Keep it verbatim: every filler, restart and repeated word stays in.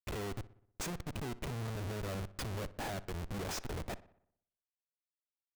So, simply can you relate on to what happened yesterday?